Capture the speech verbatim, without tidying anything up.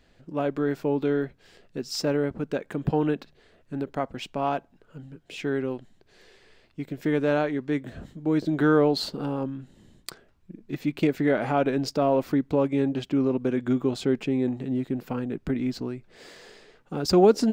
library folder, et cetera. Put that component in the proper spot. I'm sure it'll, you can figure that out, your big boys and girls. Um, if you can't figure out how to install a free plugin, just do a little bit of Google searching and, and you can find it pretty easily. Uh, so once